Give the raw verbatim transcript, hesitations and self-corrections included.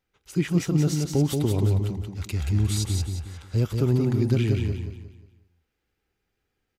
Slyšel jsem dnes spoustu lamentů, jak je hnusný a jak to není k vydržení.